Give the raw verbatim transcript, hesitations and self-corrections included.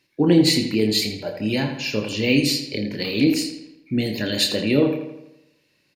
Una incipient simpatia sorgeix entre ells mentre a l'exterior